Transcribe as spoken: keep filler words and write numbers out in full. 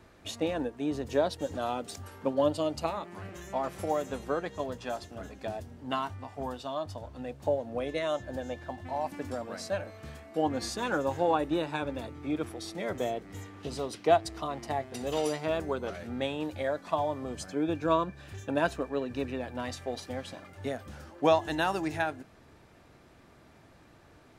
Understand that these adjustment knobs, the ones on top, are for the vertical adjustment of the gut, not the horizontal, and they pull them way down and then they come off the drum in the center. Well, in the center, the whole idea of having that beautiful snare bed is those guts contact the middle of the head where the right. main air column moves through the drum, and that's what really gives you that nice full snare sound. Yeah. Well, and now that we have